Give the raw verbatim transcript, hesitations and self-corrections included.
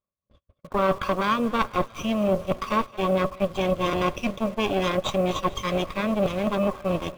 Rwakabamba ati muzika ya nyakwigendera na Kidube iranshimisha cyane kandi nawe ndamukunda